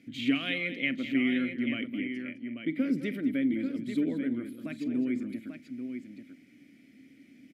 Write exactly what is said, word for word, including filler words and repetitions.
giant amphitheater, you might be a tent. Because different venues absorb and reflect noise in different